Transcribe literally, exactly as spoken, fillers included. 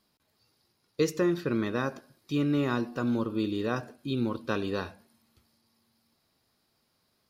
Esta enfermedad tiene alta morbilidad y mortalidad.